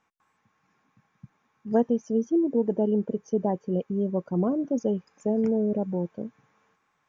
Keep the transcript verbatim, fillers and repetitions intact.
В этой связи мы благодарим Председателя и его команду за их ценную работу.